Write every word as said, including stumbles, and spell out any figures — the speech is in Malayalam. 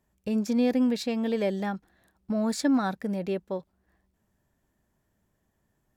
എഞ്ചിനീയറിംഗ് വിഷയങ്ങളിലെല്ലാം മോശം മാർക്ക് നേടിയപ്പോ